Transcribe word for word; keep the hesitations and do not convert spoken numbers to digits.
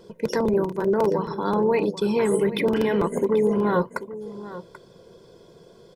Peter Muyovano wahawe igihembo cy'umunyamakuru w'umwaka